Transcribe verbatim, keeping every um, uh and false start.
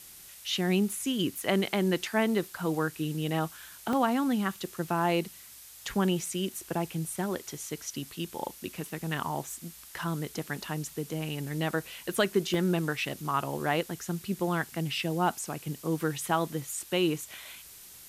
sharing seats and, and the trend of co-working, you know, oh, I only have to provide twenty seats, but I can sell it to sixty people because they're going to all come at different times of the day. And they're never, it's like the gym membership model, right? Like some people aren't going to show up, so I can oversell this space.